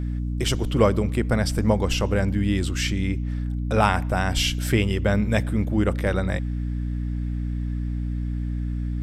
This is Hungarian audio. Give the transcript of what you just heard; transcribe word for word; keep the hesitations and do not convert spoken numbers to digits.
és akkor tulajdonképpen ezt egy magasabb rendű jézusi látás fényében nekünk újra kellene